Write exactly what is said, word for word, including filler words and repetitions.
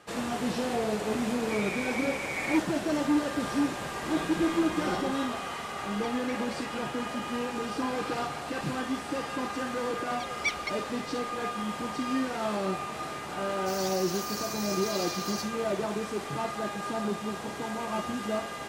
On a déjà au niveau de la gueule, on passe à la boulette aussi, un petit peu plus calme quand même. Ils ont mieux négocié que leur coéquipier, mais ils sont en retard, quatre-vingt-dix-sept centièmes de retard, avec les Tchèques là qui continuent à, à je sais pas comment dire, là, qui continuent à garder cette trace là qui semble pourtant moins rapide là.